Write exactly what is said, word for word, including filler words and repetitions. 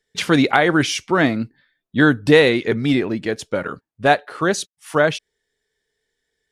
For the Irish Spring, your day immediately gets better. That crisp, fresh